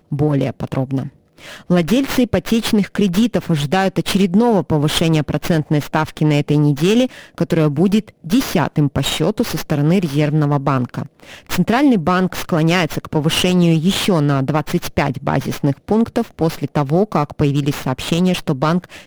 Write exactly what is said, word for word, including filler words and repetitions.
более подробно. Владельцы ипотечных кредитов ожидают очередного повышения процентной ставки на этой неделе, которое будет десятым по счету со стороны Резервного банка. Центральный банк склоняется к повышению еще на двадцать пять базисных пунктов после того, как появились сообщения, что банк